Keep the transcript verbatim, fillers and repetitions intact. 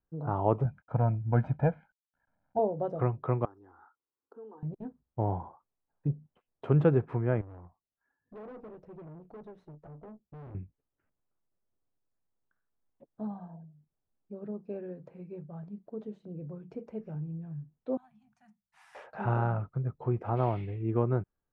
아, 얻은 그런 멀티탭? 어, 맞아. 그런, 그런 거 아니야. 그런 거 아니야? 어, 이 전자제품이야, 이거. 여러 개를 되게 많이 꽂을 수 있다고? 음. 아, 여러 개를 되게 많이 꽂을 수 있는 게 멀티탭이 아니면 또 한 힌트 더 있다면? 아, 근데 거의 다 나왔네. 이거는